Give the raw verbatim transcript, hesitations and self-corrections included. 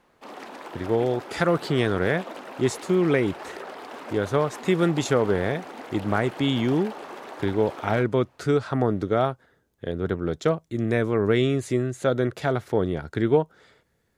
그리고 캐롤 킹의 노래 It's Too Late, 이어서 스티븐 비숍의 It Might Be You, 그리고 알버트 하몬드가 노래 불렀죠. It Never Rains in Southern California, 그리고